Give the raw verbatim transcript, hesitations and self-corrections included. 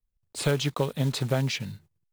surgical intervention